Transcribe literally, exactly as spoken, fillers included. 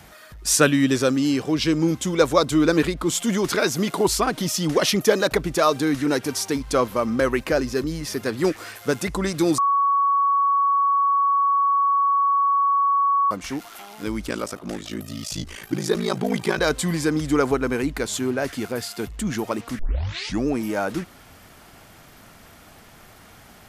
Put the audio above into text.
Salut les amis, Roger Muntu, la voix de l'Amérique au studio treize, micro cinq, ici Washington, la capitale de United States of America. Les amis, cet avion va décoller dans chaud. Le week-end là, ça commence jeudi ici. Mais les amis, un bon week-end à tous les amis de la voix de l'Amérique, à ceux-là qui restent toujours à l'écoute et à nous.